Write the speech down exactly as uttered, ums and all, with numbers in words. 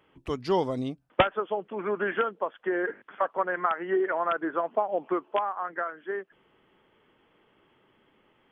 giovani? Ben, ce sont toujours des jeunes parce que une fois qu'on est marié et on a des enfants, on ne peut pas engager